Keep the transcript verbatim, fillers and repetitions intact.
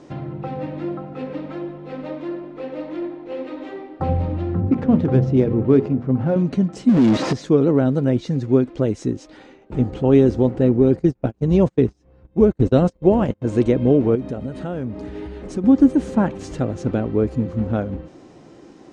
The controversy over working from home continues to swirl around the nation's workplaces. Employers want their workers back in the office. Workers ask why, as they get more work done at home. So what do the facts tell us about working from home?